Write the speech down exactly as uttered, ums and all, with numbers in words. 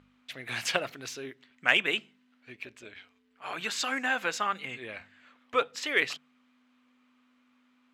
Do you mean going to turn up in a suit? Maybe. He could do. Oh, you're so nervous, aren't you? Yeah. But seriously.